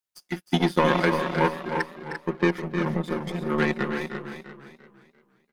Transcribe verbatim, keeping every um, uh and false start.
if these are isomorphic for different numbers of generators.